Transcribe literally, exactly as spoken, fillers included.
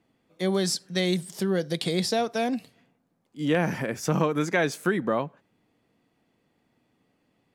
It was, they threw it, the case out then? Yeah, so this guy's free, bro.